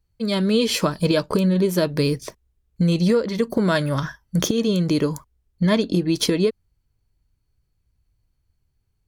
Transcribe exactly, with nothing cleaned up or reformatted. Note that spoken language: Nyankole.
Enyamaishwa erya Queen Elizabeth niryo ririkumanywa nk'eirindiro nari eibikiro